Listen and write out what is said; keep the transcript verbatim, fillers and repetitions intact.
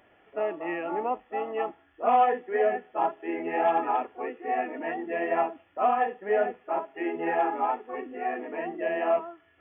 Niemiłym obciniem, daj święt statinie, narpój się nie będzie ja, daj święt statinie, narpój się nie będzie ja.